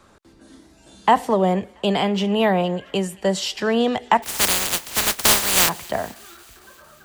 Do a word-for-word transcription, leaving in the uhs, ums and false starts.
Effluent in engineering is the stream exit from a reactor.